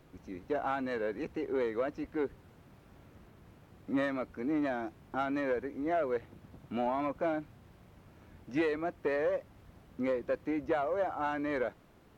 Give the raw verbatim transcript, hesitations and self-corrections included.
자 안에를 이때 외관지그 내막 그냥 안에를 이야왜 뭐하면간 제마때 네 따티 자오야 안에라